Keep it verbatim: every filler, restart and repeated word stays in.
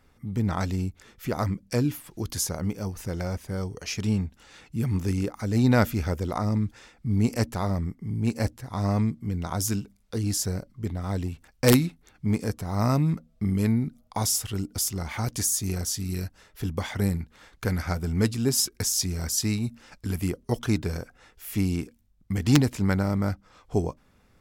بن علي في عام ألف وتسعمائة وثلاثة وعشرين. يمضي علينا في هذا العام مئة عام مئة عام من عزل عيسى بن علي، أي مئة عام من عصر الإصلاحات السياسية في البحرين. كان هذا المجلس السياسي الذي عقد في مدينة المنامة هو